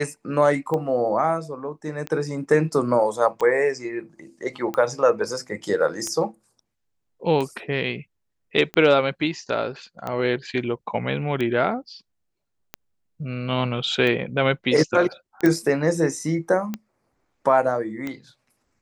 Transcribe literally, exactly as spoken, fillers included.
no hay como, ah, solo tiene tres intentos, no, o sea, puede decir, equivocarse las veces que quiera, ¿listo? Ok. Eh, pero dame pistas. A ver, si lo comes morirás. No, no sé. Dame Es pistas. algo que usted necesita para vivir.